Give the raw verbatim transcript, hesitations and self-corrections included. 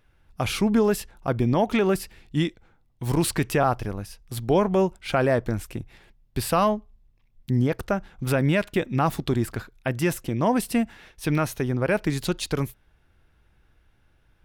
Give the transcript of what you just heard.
ошубилась, обиноклилась и врускотеатрилась. Сбор был шаляпинский. Писал некто в заметке на Футуристках. Одесские новости, семнадцатого января тысяча девятьсот четырнадцатого.